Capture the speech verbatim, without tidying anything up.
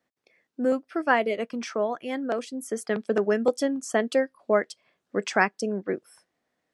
Moog provided a control and motion system for the Wimbledon centre court retracting roof.